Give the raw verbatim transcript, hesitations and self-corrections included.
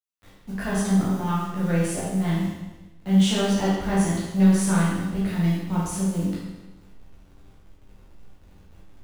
a custom among the race of men, and shows at present no sign of becoming obsolete.